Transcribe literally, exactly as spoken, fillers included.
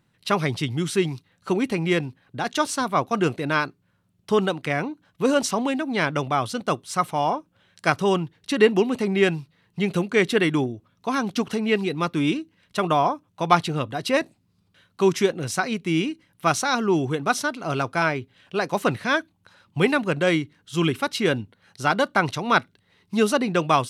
Trong hành trình mưu sinh, không ít thanh niên đã trót sa vào con đường tệ nạn. Thôn Nậm Kén với hơn sáu mươi nóc nhà đồng bào dân tộc Sa Phó, cả thôn chưa đến bốn mươi thanh niên, nhưng thống kê chưa đầy đủ, có hàng chục thanh niên nghiện ma túy, trong đó có ba trường hợp đã chết. Câu chuyện ở xã Y Tý và xã A Lù, huyện Bát Sát ở Lào Cai lại có phần khác. Mấy năm gần đây, du lịch phát triển, giá đất tăng chóng mặt, nhiều gia đình đồng bào dân